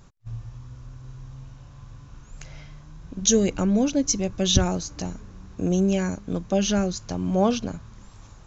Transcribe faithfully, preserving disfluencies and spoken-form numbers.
джой а можно тебя пожалуйста меня ну пожалуйста можно